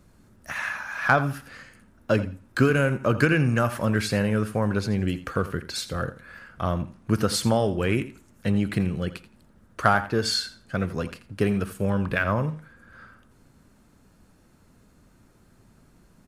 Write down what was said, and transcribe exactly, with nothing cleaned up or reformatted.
have a good a good enough understanding of the form. It doesn't need to be perfect to start. Um, with a small weight, and you can like practice kind of like getting the form down.